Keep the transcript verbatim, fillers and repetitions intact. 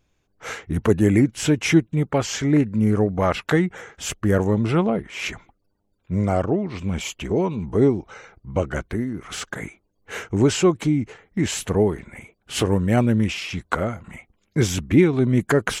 и поделиться чуть не последней рубашкой с первым желающим. Наружности он был богатырской, высокий и стройный, с румяными щеками, с белыми, как